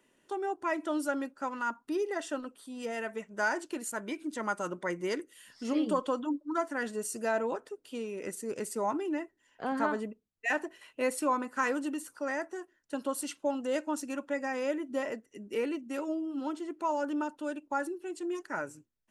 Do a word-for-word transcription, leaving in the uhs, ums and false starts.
Então, meu pai, então, os amigos caíram na pilha, achando que era verdade, que ele sabia que tinha matado o pai dele. Juntou Sim. todo mundo atrás desse garoto, que esse, esse homem, né? Que estava Aham. de bicicleta. Esse homem caiu de bicicleta, tentou se esconder, conseguiram pegar ele. de- Ele deu um monte de paulada e matou ele quase em frente à minha casa.